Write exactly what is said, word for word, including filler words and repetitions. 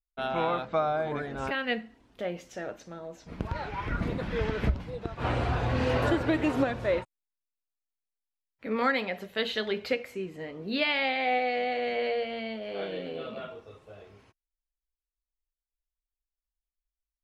Uh, Four, five. It kind of tastes how it smells. It's as big as my face. Good morning, it's officially tick season. Yay! I didn't know that was a thing.